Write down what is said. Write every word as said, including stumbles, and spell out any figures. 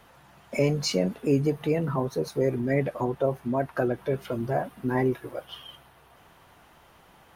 Ancient Egyptian houses were made out of mud collected from the Nile River.